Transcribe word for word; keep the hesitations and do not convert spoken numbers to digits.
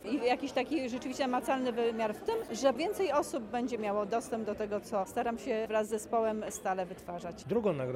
I jakiś taki rzeczywiście namacalny wymiar w tym, że więcej osób będzie miało dostęp do tego, co staram się wraz z zespołem stale wytwarzać. Drugą nagrodę